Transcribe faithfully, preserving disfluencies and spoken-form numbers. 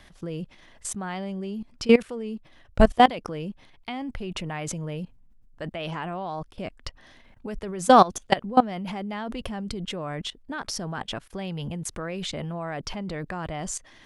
smilingly, tearfully, pathetically, and patronizingly. But they had all kicked, with the result that woman had now become to George not so much a flaming inspiration or a tender goddess,